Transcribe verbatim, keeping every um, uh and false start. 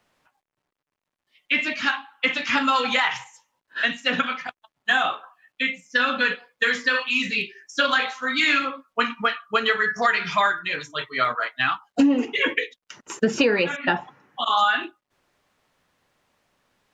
It's a it's a come oh yes instead of a come oh no. It's so good. They're so easy. So like for you, when when when you're reporting hard news like we are right now, mm-hmm. It's the serious stuff. On